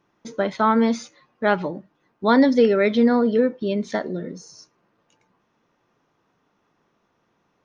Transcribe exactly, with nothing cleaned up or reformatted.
by Thomas Revel, one of the original European settlers.